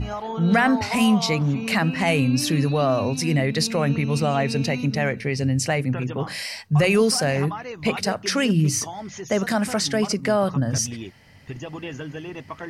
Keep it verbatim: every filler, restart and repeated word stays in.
rampaging campaigns through the world, you know, destroying people's lives and taking territories and enslaving people, they also picked up trees. They were kind of frustrated gardeners.